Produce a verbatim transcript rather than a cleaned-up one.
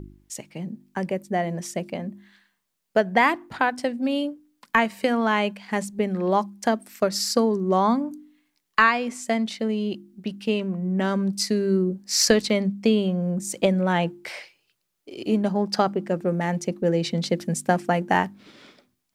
second. I'll get to that in a second. But that part of me, I feel like has been locked up for so long. I essentially became numb to certain things in like in the whole topic of romantic relationships and stuff like that.